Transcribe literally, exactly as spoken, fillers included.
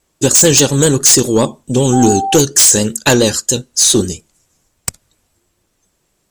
Vers Saint-Germain-l'Auxerrois, dont le tocsin alerte sonnait.